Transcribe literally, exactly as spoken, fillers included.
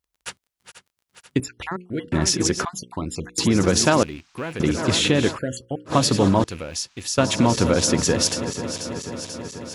Its apparent weakness is a consequence of its universality. Gravity is shared across all possible multiverse, if such multiverse exist.